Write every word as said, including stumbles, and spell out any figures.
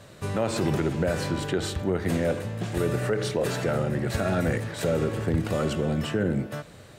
Nice little bit of maths is just working out where the fret slots go in a guitar neck so that the thing plays well in tune.